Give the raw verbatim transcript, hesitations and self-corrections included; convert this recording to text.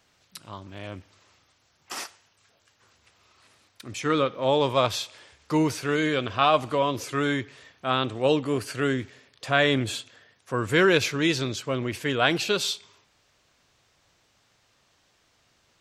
Amen. I'm sure that all of us go through and have gone through and will go through times for various reasons when we feel anxious,